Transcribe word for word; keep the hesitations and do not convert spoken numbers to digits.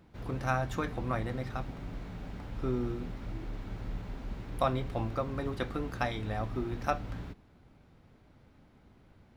คุณทาช่วยผมหน่อยได้ไหมครับคือตอนนี้ผมก็ไม่รู้จะพึ่งใครอีกแล้วคือถ้า